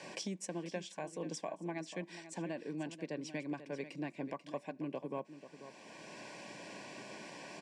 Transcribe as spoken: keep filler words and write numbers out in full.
Kiez, Samariterstraße. Und das war auch immer ganz schön. Das haben wir dann irgendwann später nicht mehr gemacht, weil wir Kinder keinen Bock drauf hatten und auch überhaupt